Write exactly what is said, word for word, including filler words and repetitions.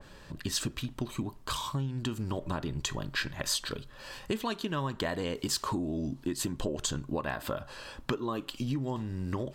is for people who are kind of not that into ancient history. If, like, you know, I get it, it's cool, it's important, whatever, but, like, you are not